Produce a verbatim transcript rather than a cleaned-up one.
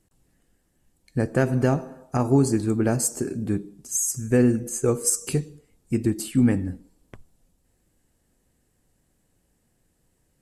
La Tavda arrose les oblasts de Sverdlovsk et de Tioumen.